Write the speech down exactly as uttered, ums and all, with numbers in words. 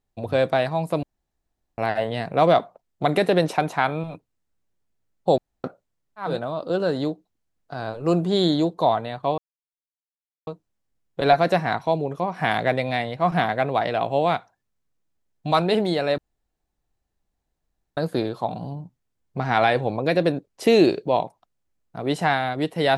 ผมเคยไปห้องสมุดอะไรเงี้ยแล้วแบบมันก็จะเป็นชั้นๆผมทราบอยู่นะว่าเออแต่ยุคเอ่อรุ่นพี่ยุคก่อนเนี่ยเขาเวลาเขาจะหาข้อมูลเขาหากันยังไงเขาหากันไหวเหรอเพราะว่ามันไม่มีอะไรหนังสือของมหาลัยผมมันก็จะเป็นชื่อบอกอ่ะวิชาวิทยา